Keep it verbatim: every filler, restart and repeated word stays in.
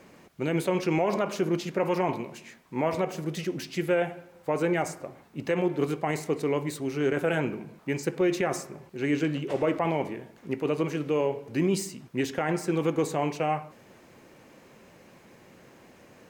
Będziemy sądzić, czy można przywrócić praworządność, można przywrócić uczciwe władze miasta. I temu, drodzy Państwo, celowi służy referendum. Więc chcę powiedzieć jasno, że jeżeli obaj panowie nie podadzą się do dymisji, mieszkańcy Nowego Sącza